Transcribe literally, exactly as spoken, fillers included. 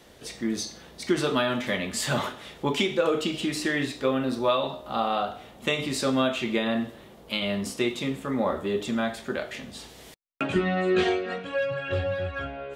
It screws, screws up my own training. So we'll keep the O T Q series going as well. Uh, thank you so much again, and stay tuned for more V O two Max Productions.